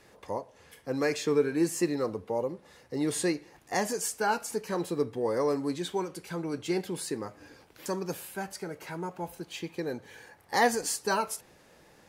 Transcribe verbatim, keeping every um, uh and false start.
pot and make sure that it is sitting on the bottom. And you'll see, as it starts to come to the boil, and we just want it to come to a gentle simmer, some of the fat's going to come up off the chicken, and as it starts,